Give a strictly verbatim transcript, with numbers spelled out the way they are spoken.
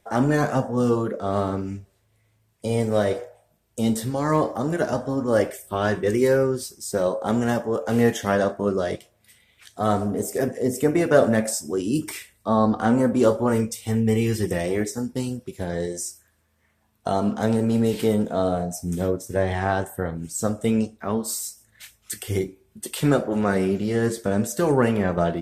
I'm gonna upload, um, and like, and tomorrow I'm gonna upload like five videos. So I'm gonna upload, I'm gonna try to upload like, um, it's gonna, it's gonna be about next week. Um, I'm gonna be uploading ten videos a day or something because, um, I'm gonna be making, uh, some notes that I had from something else to, to come up with my ideas, but I'm still running out of ideas.